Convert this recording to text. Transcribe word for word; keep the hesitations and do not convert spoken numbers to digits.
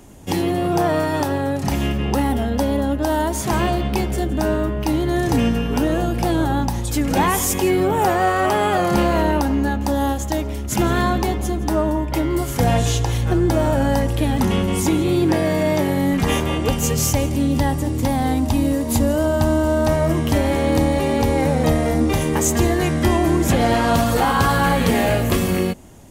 When a little glass heart gets broken, a new will come to rescue her. When the plastic smile gets broken, the flesh and blood can zoom in. It's a safety that's a thank you token. I still it goes L I F E.